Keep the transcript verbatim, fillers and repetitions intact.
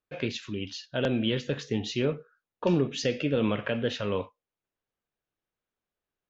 aquells fruits ara en vies d'extinció com l'obsequi del mercat de Xaló.